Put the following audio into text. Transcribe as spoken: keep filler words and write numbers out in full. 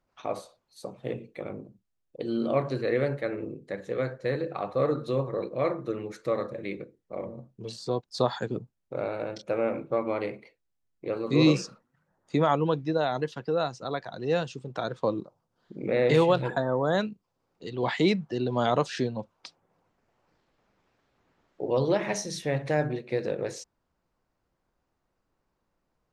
حصل صحيح الكلام ده. الأرض تقريبا كان ترتيبها التالت، عطارد زهرة الأرض المشتري تقريبا اه. بالظبط صح كده. فتمام برافو عليك. يلا في دورك. في معلومة جديدة عارفها كده، هسألك عليها شوف انت عارفها ولا لا. ايه هو ماشي حلو. الحيوان الوحيد اللي ما يعرفش ينط؟ والله حاسس سمعتها قبل كده بس.